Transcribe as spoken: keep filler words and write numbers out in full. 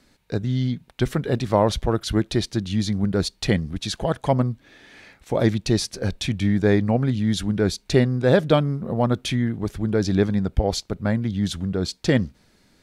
uh, the different antivirus products were tested using Windows ten, which is quite common for A V Test uh, to do. They normally use Windows ten. They have done one or two with Windows eleven in the past, but mainly use Windows ten.